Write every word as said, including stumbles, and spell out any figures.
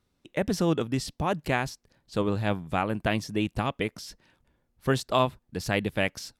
episode of this podcast. So we'll have Valentine's Day topics. First off, the side effects